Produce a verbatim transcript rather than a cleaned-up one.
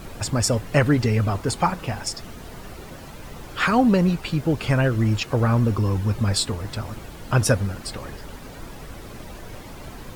ask myself every day about this podcast. How many people can I reach around the globe with my storytelling on Seven Minute Stories?